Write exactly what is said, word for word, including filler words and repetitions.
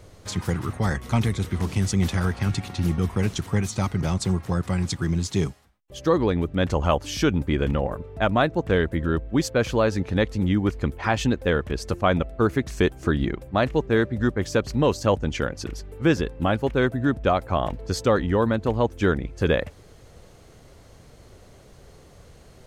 and credit required. Contact us before canceling entire account to continue bill credits or credit stop and balance on required finance agreement is due. Struggling with mental health shouldn't be the norm. At Mindful Therapy Group, we specialize in connecting you with compassionate therapists to find the perfect fit for you. Mindful Therapy Group accepts most health insurances. Visit mindful therapy group dot com to start your mental health journey today.